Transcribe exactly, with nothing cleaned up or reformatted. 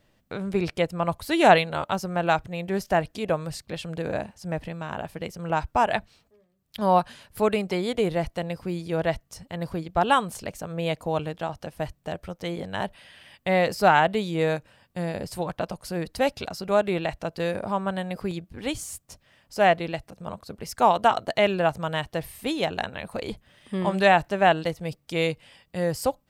Vilket man också gör inom, alltså med löpning. Du stärker ju de muskler som, du är, som är primära för dig som löpare. Och får du inte i dig rätt energi och rätt energibalans liksom, med kolhydrater, fetter, proteiner eh, så är det ju eh, svårt att också utvecklas. Och då är det ju lätt att du, har man energibrist så är det ju lätt att man också blir skadad. Eller att man äter fel energi. Mm. Om du äter väldigt mycket eh, socker